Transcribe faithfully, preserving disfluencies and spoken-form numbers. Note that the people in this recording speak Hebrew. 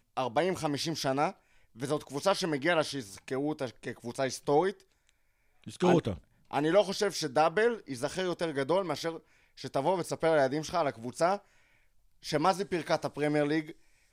ארבעים חמישים שנה, וזאת קבוצה שמגיעה לה שיזכרו אותה כקבוצה היסטורית. יזכרו אותה. אני לא חושב שדאבל ייזכר יותר גדול מאשר שתבוא ותספר לילדים שלך על הקבוצה, שמה זה פרקת הפרמייר ליג,